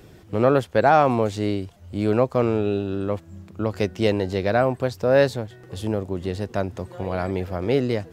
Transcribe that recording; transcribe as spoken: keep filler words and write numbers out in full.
No nos lo esperábamos y, y uno con lo, lo que tiene, llegar a un puesto de esos, eso enorgullece tanto como a mi familia.